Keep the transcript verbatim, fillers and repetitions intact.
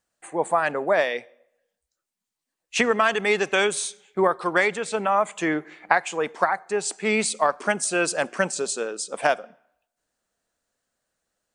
will find a way. She reminded me that those who are courageous enough to actually practice peace are princes and princesses of heaven.